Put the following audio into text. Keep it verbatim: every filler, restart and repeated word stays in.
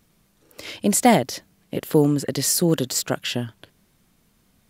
Instead, it forms a disordered structure.